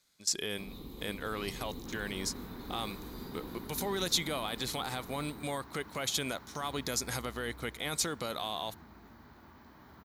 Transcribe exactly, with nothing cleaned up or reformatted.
in in early health journeys. Um, but before we let you go, I just want to have one more quick question that probably doesn't have a very quick answer, but I'll